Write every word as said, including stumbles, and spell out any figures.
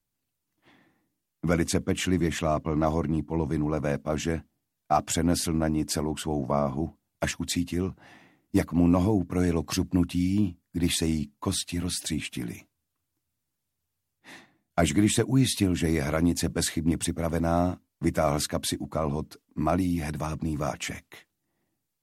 Velice pečlivě šlápl na horní polovinu levé paže a přenesl na ní celou svou váhu, až ucítil, jak mu nohou projelo křupnutí, když se jí kosti roztříštily. Až když se ujistil, že je hranice bezchybně připravená, vytáhl z kapsy u kalhot malý hedvábný váček.